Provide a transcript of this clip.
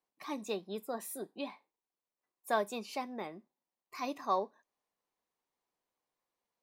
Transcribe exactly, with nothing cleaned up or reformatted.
看见一座寺院，走进山门，抬头